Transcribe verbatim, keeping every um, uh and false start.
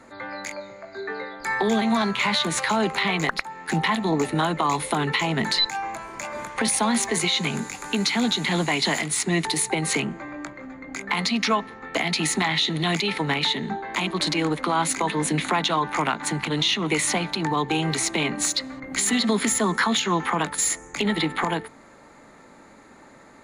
All-in-one cashless code payment, compatible with mobile phone payment. Precise positioning, intelligent elevator and smooth dispensing. Anti-drop, anti-smash and no deformation, able to deal with glass bottles and fragile products and can ensure their safety while being dispensed. Suitable for sell cultural products, innovative products.